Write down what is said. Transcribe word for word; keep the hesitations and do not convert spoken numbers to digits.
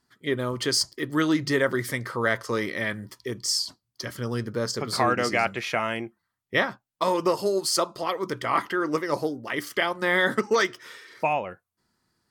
You know, just it really did everything correctly, and it's definitely the best episode. Picardo got to shine. Yeah. Oh, the whole subplot with the Doctor living a whole life down there, like Faller.